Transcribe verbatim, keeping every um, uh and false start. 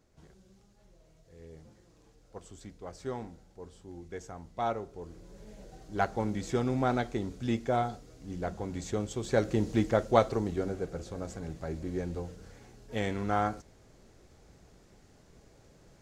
eh, por su situación, por su desamparo, por la condición humana que implica y la condición social que implica cuatro millones de personas en el país viviendo en una